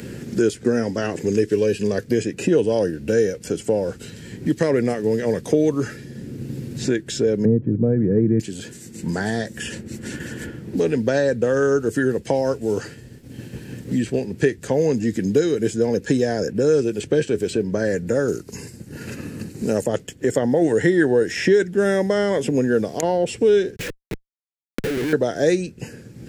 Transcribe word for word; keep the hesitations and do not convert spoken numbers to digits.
this ground bounce manipulation like this, it kills all your depth as far. You're probably not going on a quarter, six, seven inches, maybe eight inches max. But in bad dirt, or if you're in a part where you just want to pick coins, you can do it. This is the only P I that does it, especially if it's in bad dirt. Now, if, I, if I'm over here where it should ground balance, and when you're in the all switch, over here by eight,